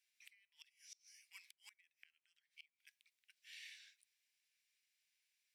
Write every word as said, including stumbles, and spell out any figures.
handily. One point it had another human.